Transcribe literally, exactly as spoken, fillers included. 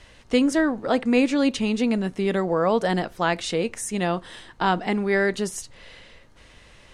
things are like majorly changing in the theater world and at Flag Shakes, you know, um, and we're just